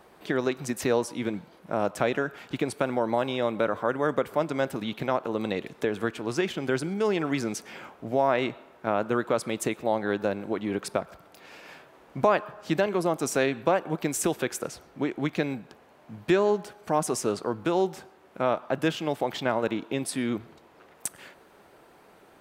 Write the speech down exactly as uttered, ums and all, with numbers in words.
your latency tails even uh, tighter. You can spend more money on better hardware, but fundamentally, you cannot eliminate it. There's virtualization. There's a million reasons why uh, the request may take longer than what you'd expect. But he then goes on to say, but we can still fix this. We, we can build processes or build uh, additional functionality into